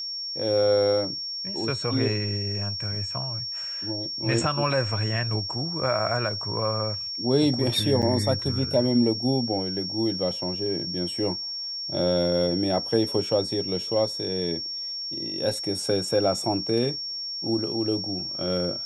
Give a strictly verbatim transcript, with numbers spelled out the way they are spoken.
Euh, Oui, ce aussi, serait intéressant, oui. ouais, Mais ouais, ça n'enlève rien au goût, à, à la goût, euh, au oui, goût bien sûr, on du, sacrifie quand de... même le goût. Bon, le goût, il va changer, bien sûr. Euh, mais après, il faut choisir. Le choix, c'est est-ce que c'est c'est la santé ou le, ou le goût? Euh,